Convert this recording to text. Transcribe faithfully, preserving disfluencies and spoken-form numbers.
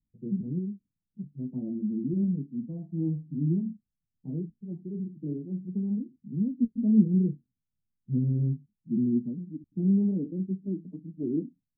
Benjamín, para muy bien, el puntaje, muy bien. A ver si no quieres que le digan ese nombre. No sé si está mi nombre. Eh, ¿Sabes? Es un número de cuenta histórico, ¿por qué te digo?